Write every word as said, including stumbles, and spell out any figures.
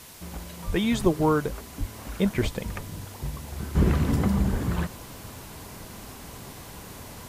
They use the word interesting.